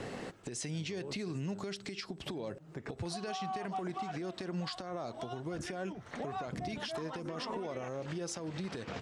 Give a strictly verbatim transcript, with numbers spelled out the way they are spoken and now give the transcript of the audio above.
Dhe se një gjë e tillë nuk është keq kuptuar. Opozita është një term politik dhe jo term ushtarak, por kur bëhet fjalë për praktik, Shtetet e Bashkuara, Arabia Saudite